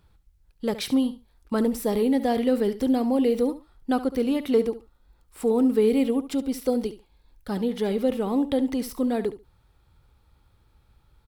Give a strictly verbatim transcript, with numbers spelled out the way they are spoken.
లక్ష్మీ, మనం సరైన దారిలో వెళ్తున్నామో లేదో నాకు తెలియట్లేదు. ఫోన్ వేరే రూట్ చూపిస్తోంది, కానీ డ్రైవర్ రాంగ్ టర్న్ తీసుకున్నాడు.